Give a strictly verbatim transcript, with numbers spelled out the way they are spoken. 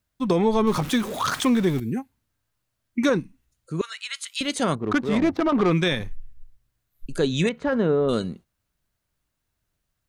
또 넘어가면 갑자기 확 전개되거든요. 그러니까 그거는 일 회차, 일 회차만 그렇고요. 그렇지, 일 회차만 그런데. 그러니까 이 회차는